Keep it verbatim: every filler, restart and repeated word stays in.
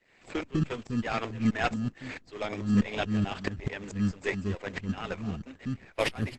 fünfundfünfzig Jahren im März, so lange musste England ja nach der W M sechsundsechzig auf ein Finale warten. Wahrscheinlich